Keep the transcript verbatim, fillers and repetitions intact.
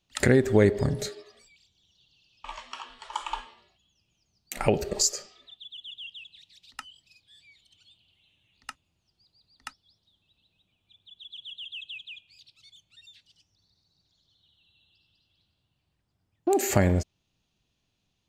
Create waypoint. Outpost. No, fajne.